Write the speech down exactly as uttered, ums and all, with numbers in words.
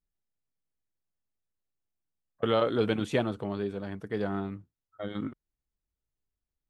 O lo- los venusianos, como se dice, la gente que llaman.